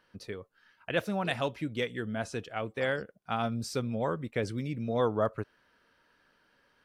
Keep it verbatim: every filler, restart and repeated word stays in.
too. I definitely want to help you get your message out there um, some more, because we need more representation